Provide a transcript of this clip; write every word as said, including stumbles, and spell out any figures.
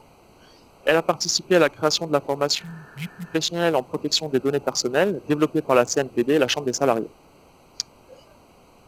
Elle a participé à la création de la formation professionnelle en protection des données personnelles développée par la C N P D et la Chambre des salariés.